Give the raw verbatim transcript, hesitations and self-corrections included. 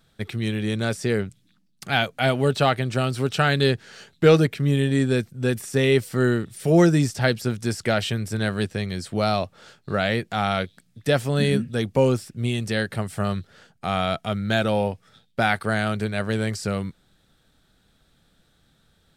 the community, and us here. Uh, uh, we're talking drums. We're trying to build a community that that's safe for for these types of discussions and everything as well, right? Uh, definitely, mm-hmm. like both me and Derek come from uh, a metal background and everything, so